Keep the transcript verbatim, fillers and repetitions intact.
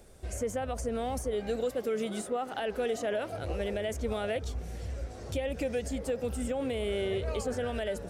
C'est ça forcément, c'est les deux grosses pathologies du soir, alcool et chaleur, les malaises qui vont avec. Quelques petites contusions, mais essentiellement malaises.